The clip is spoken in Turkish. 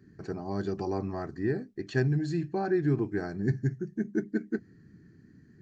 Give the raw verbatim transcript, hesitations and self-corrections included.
Zaten ağaca dalan var diye. E kendimizi ihbar ediyorduk yani.